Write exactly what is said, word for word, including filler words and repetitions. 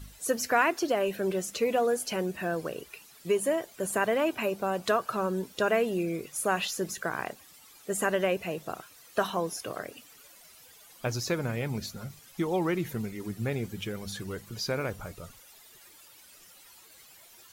Subscribe today from just two dollars ten per week. Visit the saturday paper dot com dot a u slash subscribe. The Saturday Paper, the whole story. As a seven a m listener, you're already familiar with many of the journalists who work for the Saturday Paper.